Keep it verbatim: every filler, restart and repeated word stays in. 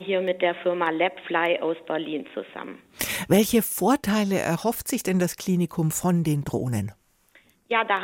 hier mit der Firma Labfly aus Berlin zusammen. Welche Vorteile erhofft sich denn das Klinikum von den Drohnen? Ja, da